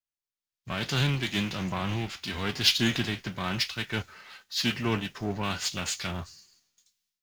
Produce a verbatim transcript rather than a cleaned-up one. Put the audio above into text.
Weiterhin beginnt am Bahnhof die heute stillgelegte Bahnstrecke Szydło–Lipowa–Śląska.